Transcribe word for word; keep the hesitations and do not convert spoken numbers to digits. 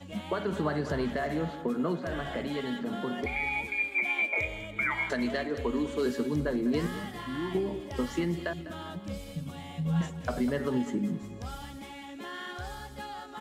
Cuatro sumarios sanitarios por no usar mascarilla en el transporte sanitario por uso de segunda vivienda y hubo doscientas a primer domicilio.